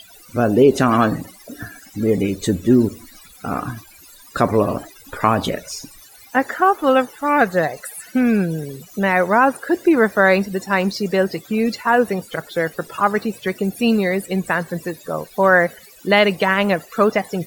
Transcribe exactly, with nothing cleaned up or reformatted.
but later on, really to do a uh, couple of projects. A couple of projects. Hmm. Now, Roz could be referring to the time she built a huge housing structure for poverty-stricken seniors in San Francisco, or led a gang of protesting